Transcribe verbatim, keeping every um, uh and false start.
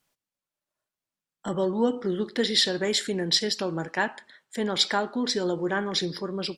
Avalua productes i serveis financers del mercat, fent els càlculs i elaborant els informes oportuns.